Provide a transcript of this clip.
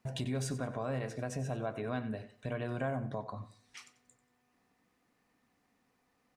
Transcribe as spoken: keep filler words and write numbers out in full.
Adquirió superpoderes gracias al Batiduende, pero le duraron poco.